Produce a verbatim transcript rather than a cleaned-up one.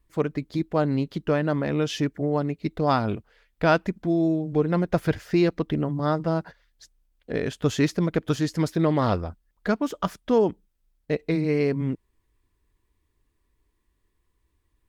διαφορετική που ανήκει το ένα μέλος ή που ανήκει το άλλο. Κάτι που μπορεί να μεταφερθεί από την ομάδα στο σύστημα και από το σύστημα στην ομάδα. Κάπως αυτό... Ε, ε,